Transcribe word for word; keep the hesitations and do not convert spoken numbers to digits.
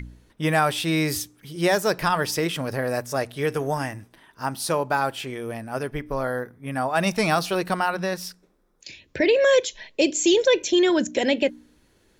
you know, she's he has a conversation with her that's like, you're the one. I'm so about you. And other people are, you know, anything else really come out of this? Pretty much. It seems like Tina was going to get